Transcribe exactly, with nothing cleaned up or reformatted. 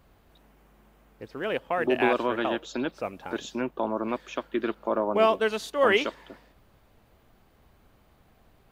It's really hard to ask for help sometimes. Well, there's a story